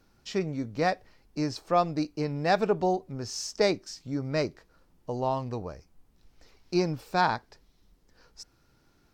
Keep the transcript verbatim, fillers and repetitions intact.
you get is from the inevitable mistakes you make along the way. In fact,